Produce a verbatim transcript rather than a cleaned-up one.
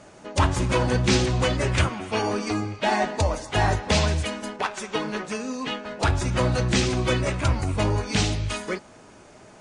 What you gonna do when they come for you? Bad boys, bad boys. What you gonna do? What you gonna do when they come for you?